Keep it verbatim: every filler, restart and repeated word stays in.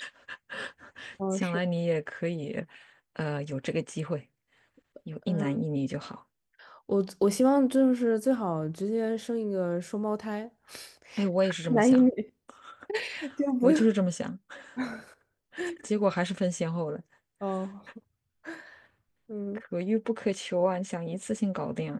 哦，是，将来你也可以，呃，有这个机会，有一男嗯，一女就好。我我希望就是最好直接生一个双胞胎，哎，我也是这么想，一男一女，就不用。我就是这么想，结果还是分先后了，哦，嗯，可遇不可求啊！你想一次性搞定。